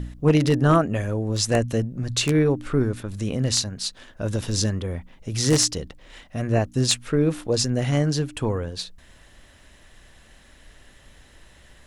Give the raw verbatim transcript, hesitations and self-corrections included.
What he did not know was that the material proof of the innocence of the fazender existed, and that this proof was in the hands of Torres.